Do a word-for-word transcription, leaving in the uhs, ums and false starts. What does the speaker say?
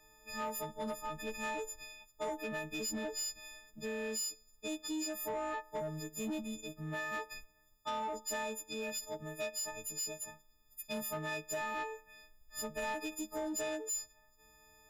Haar van onafhankelijkheid, automatisme. Dus ik kies ervoor om de dingen die ik maak altijd eerst op mijn website te zetten. En vanuit daar gebruik ik die content